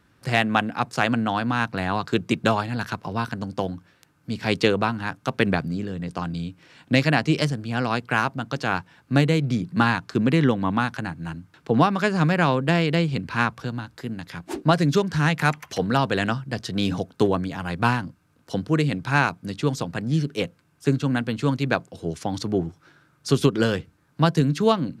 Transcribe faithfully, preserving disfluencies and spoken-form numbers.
แทนมันอัพไซด์มันน้อยมากแล้วอ่ะคือติดดอยนั่นแหละครับเอาว่ากันตรงๆมีใครเจอบ้างฮะก็เป็นแบบนี้เลยในตอนนี้ในขณะที่ เอส แอนด์ พี ห้าร้อยกราฟมันก็จะไม่ได้ดีดมากคือไม่ได้ลงมามากขนาดนั้นผมว่ามันก็จะทำให้เราได้ได้เห็นภาพเพิ่มมากขึ้นนะครับมาถึงช่วงท้ายครับผมเล่าไปแล้วเนาะดัชนีหกตัวมีอะไรบ้างผมพูดได้เห็นภาพในช่วงสองพันยี่สิบเอ็ดซึ่งช่วงนั้นเป็นช่วงที่แบบโอ้โหฟองสบู่สุดๆเลยมาถึงช่วง